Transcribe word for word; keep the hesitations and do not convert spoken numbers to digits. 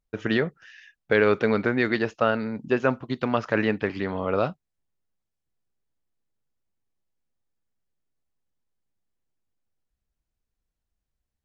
de frío, pero tengo entendido que ya están, ya está un poquito más caliente el clima, ¿verdad?